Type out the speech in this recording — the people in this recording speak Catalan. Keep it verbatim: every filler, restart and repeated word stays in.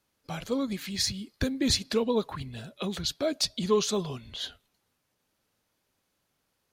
Part de l'edifici també s'hi troba la cuina, el despatx i dos salons.